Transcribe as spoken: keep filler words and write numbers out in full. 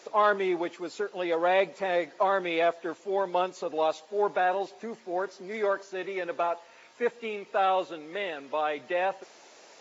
Army, which was certainly a ragtag army after four months, had lost four battles, two forts, New York City, and about fifteen thousand men by death.